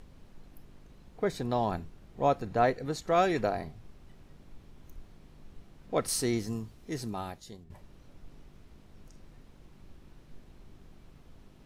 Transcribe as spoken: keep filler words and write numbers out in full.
Question nine. Write the date of Australia Day. What season is March in?